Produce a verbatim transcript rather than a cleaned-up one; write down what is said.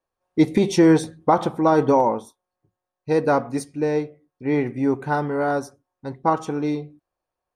It features butterfly doors, head-up display, rear-view cameras, and partially